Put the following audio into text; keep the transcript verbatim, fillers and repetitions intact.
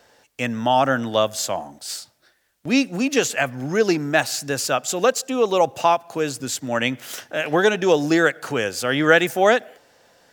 in modern love songs. We we just have really messed this up. So let's do a little pop quiz this morning. Uh, we're going to do a lyric quiz. Are you ready for it?